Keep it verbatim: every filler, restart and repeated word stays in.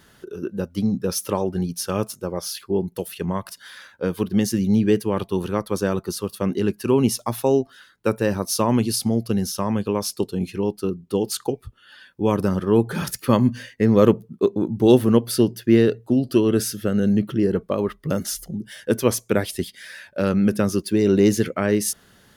Dat ding, dat straalde niets uit. Dat was gewoon tof gemaakt. Uh, voor de mensen die niet weten waar het over gaat, was eigenlijk een soort van elektronisch afval dat hij had samengesmolten en samengelast tot een grote doodskop, waar dan rook uitkwam en waarop bovenop zo twee koeltorens van een nucleaire powerplant stonden. Het was prachtig. Uh, met dan zo twee laser eyes.